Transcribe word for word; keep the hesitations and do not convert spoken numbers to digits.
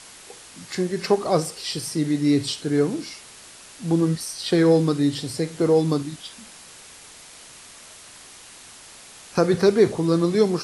Çünkü çok az kişi C B D yetiştiriyormuş. Bunun bir şey olmadığı için, sektör olmadığı için. Tabii tabii kullanılıyormuş.